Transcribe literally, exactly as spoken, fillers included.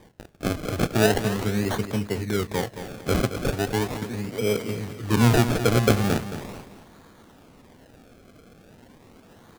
samozřejmě, že se v tom každý jako